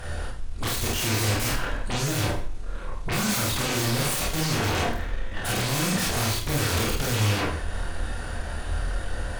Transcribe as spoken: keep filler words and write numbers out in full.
One has been